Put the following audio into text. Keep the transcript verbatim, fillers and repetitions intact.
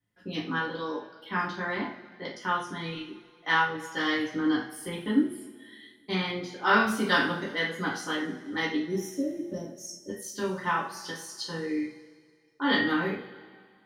Looking at my little counter app that tells me hours, days, minutes, seconds. And I obviously don't look at that as much as I maybe used to, but it still helps just to, I don't know,